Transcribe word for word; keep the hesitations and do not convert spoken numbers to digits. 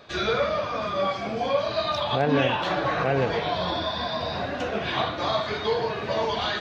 Vale, vale.